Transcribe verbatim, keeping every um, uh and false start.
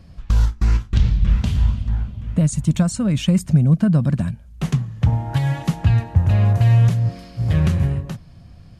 deset je časova i šest minuta, dobar dan.